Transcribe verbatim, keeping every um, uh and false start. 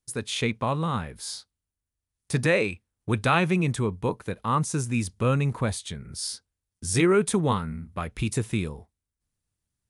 that shape our lives. Today, we're diving into a book that answers these burning questions. Zero to One by Peter Thiel.